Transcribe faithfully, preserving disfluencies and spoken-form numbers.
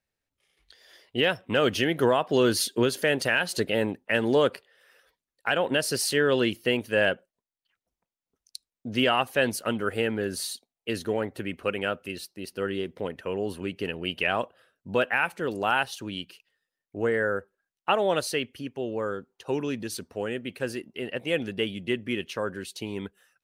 Yeah, no, Jimmy Garoppolo is, was fantastic. And, and look, I don't necessarily think that the offense under him is, is going to be putting up these, these thirty-eight point totals week in and week out. But after last week, where I don't want to say people were totally disappointed, because it, it, at the end of the day, you did beat a Chargers team